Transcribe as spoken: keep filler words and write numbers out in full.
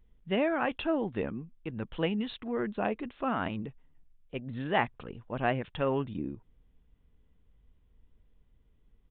There I told them, in the plainest words I could find, exactly what I have told you.